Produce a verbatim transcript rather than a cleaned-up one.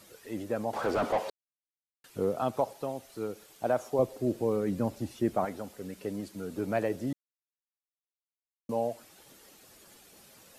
évidemment très importante, euh, importante euh, à la fois pour euh, identifier par exemple le mécanisme de maladie,